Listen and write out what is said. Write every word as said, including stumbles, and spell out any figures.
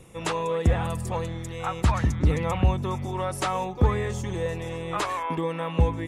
Moya fonye, yenga moto kura sa ukoye shuleni, dona mobi